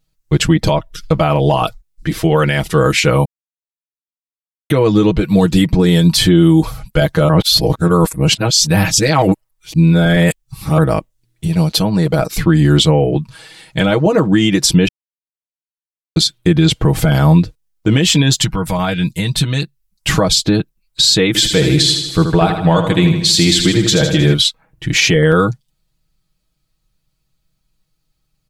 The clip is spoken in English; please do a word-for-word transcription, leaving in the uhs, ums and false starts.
which we talked about a lot before and after our show. Go a little bit more deeply into Becca. Hard up. You know, it's only about three years old. And I want to read its mission. It is profound. The mission is to provide an intimate, trusted, safe space for Black marketing C-suite executives to share,